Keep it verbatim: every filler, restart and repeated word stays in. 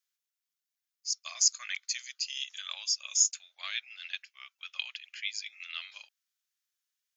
Sparse connectivity allows us to widen a network without increasing the number of